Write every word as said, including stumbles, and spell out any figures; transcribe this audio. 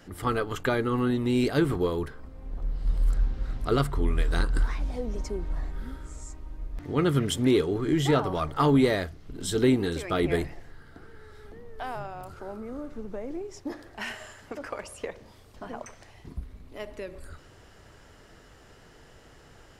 and find out what's going on in the overworld. I love calling it that. Hello, little ones. One of them's Neil. Who's the oh. other one? Oh yeah, Zelina's baby. Here? Uh, formula for the babies? Of course, here. I'll help. At the